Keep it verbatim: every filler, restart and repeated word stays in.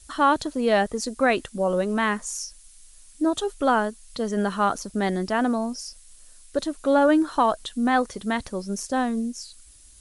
The heart of the earth is a great wallowing mass, not of blood, as in the hearts of men and animals, but of glowing hot, melted metals and stones.